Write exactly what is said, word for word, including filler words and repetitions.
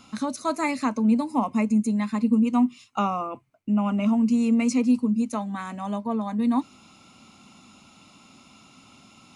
เข้า เข้าใจค่ะ ตรงนี้ต้องขออภัยจริง ๆ นะคะ ที่คุณพี่ต้อง เอ่อ นอนในห้องที่ไม่ใช่ที่คุณพี่จองมาเนาะ แล้วก็ร้อนด้วยเนาะ